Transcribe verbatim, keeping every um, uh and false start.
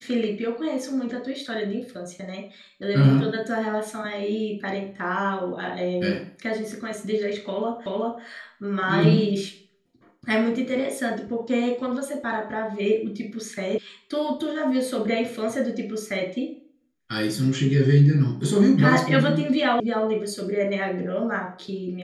Felipe, eu conheço muito a tua história de infância, né? Eu lembro Aham, toda a tua relação aí parental, a- é, é. que a gente se conhece desde a escola, escola, Uhum, mas é muito interessante, porque quando você para pra ver o tipo sete, tu, tu já viu sobre a infância do tipo sete? Ah, isso eu não cheguei a ver ainda não. Eu só vi o Cara, básico eu vou te mesmo. enviar, enviar um livro sobre Eneagrama, que